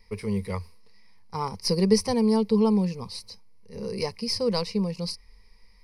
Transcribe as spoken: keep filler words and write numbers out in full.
Proč uniká? A co kdybyste neměl tuhle možnost? Jaký jsou další možnosti?